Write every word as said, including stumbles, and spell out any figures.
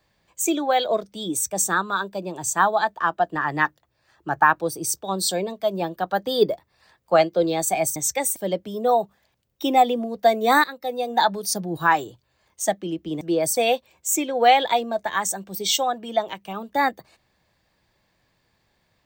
Si Luel Ortiz kasama ang kanyang asawa at apat na anak, matapos sponsor ng kanyang kapatid. Kwento niya sa S N S kasi Filipino, kinalimutan niya ang kanyang naabot sa buhay. Sa Pilipinas B S A, si Luel ay mataas ang posisyon bilang accountant